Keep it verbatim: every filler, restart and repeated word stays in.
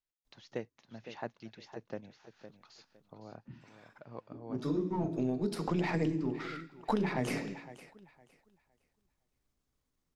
توستات، ما فيش حد ليه توستات تانية في في القصة. هو هو, هو ال... ودور وموجود في كل حاجة، ليه دور كل حاجة.